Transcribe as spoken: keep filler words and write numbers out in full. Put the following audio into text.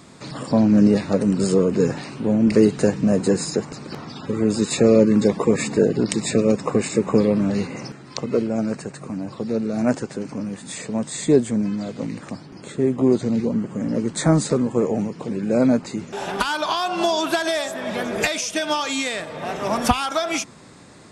خامنه‌ای حرومزاده با اون بیت نجست روزی چقدر اینجا کشته، روزی چقدر کشته کرونایی. خدا لعنتت کنه، خدا لعنتت کنه. شما چیه جون این مردم میخوان؟ کی گورتون گم بکنین؟ اگه چند سال میخوای عمر کنی لعنتی. الان معضل اجتماعیه، فردا میشه